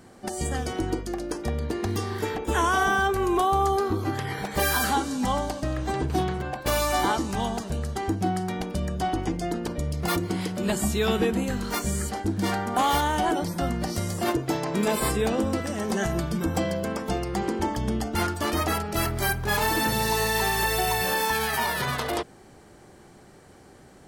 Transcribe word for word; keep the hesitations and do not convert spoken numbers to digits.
Amor, amor, amor, nació de Dios para los dos, nació del alma.